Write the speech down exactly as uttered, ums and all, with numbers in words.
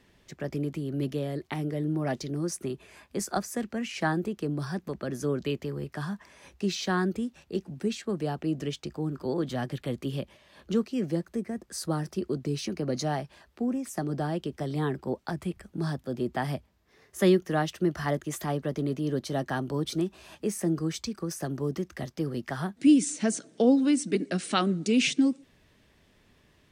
प्रतिनिधि मिगेल एंगल मोराटिनोस ने इस अवसर पर शांति के महत्व पर जोर देते हुए कहा कि शांति एक विश्वव्यापी दृष्टिकोण को उजागर करती है, जो कि व्यक्तिगत स्वार्थी उद्देश्यों के बजाय पूरे समुदाय के कल्याण को अधिक महत्व देता है। संयुक्त राष्ट्र में भारत की स्थायी प्रतिनिधि रुचिरा काम्बोज ने इस संगोष्ठी को संबोधित करते हुए कहा, Peace has always been a foundational